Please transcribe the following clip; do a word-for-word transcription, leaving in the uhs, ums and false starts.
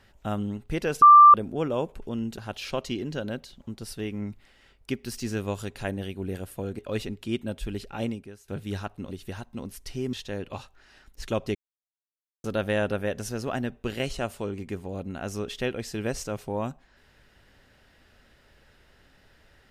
Ähm, Peter ist im Urlaub und hat Schotti Internet und deswegen gibt es diese Woche keine reguläre Folge. Euch entgeht natürlich einiges, weil wir hatten euch, wir hatten uns Themen gestellt. Oh, das glaubt ihr. Also da wäre, da wäre, das wäre so eine Brecherfolge geworden. Also stellt euch Silvester vor.